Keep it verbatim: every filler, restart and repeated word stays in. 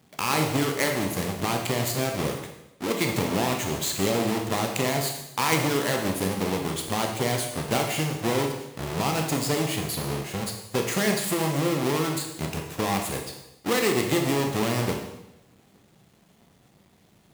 I Hear Everything Podcast Network. Looking to launch or scale your podcast? I Hear Everything delivers podcast production, growth, and monetization solutions that transform your words into profit. Ready to give your brand a